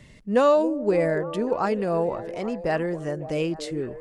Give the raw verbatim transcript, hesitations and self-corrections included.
Nowhere do I know of any better than they two.